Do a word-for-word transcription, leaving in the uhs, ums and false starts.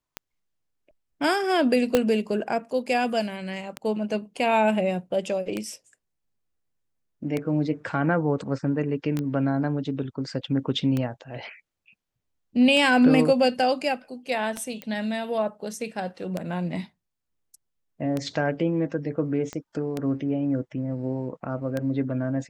हाँ हाँ, बिल्कुल बिल्कुल। आपको क्या बनाना है, आपको मतलब क्या है आपका चॉइस? देखो, मुझे खाना बहुत पसंद है, लेकिन बनाना मुझे बिल्कुल सच में कुछ नहीं आता है। नहीं, आप तो मेरे को बताओ कि आपको क्या सीखना है, मैं वो आपको सिखाती हूँ बनाने। स्टार्टिंग में तो देखो, बेसिक तो रोटियां ही होती हैं, वो आप अगर मुझे बनाना